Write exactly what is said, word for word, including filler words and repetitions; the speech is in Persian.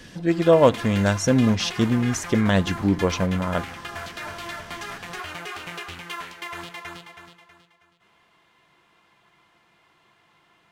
بگید آقا تو این لحظه مشکلی نیست که مجبور باشم اینو حل.